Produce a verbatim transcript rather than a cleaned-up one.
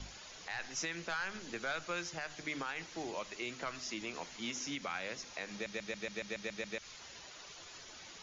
At the same time, developers have to be mindful of the income ceiling of E C buyers and their, their, their, their, their, their, their